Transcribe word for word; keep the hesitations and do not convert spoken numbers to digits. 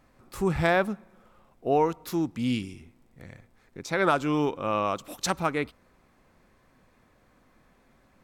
to have or to be. 예. 책은 아주, 어, 아주 복잡하게